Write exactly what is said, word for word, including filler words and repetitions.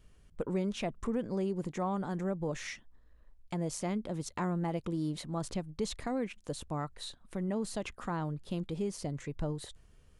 But Rinch had prudently withdrawn under a bush, and the scent of its aromatic leaves must have discouraged the sparks, for no such crown came to his sentry post.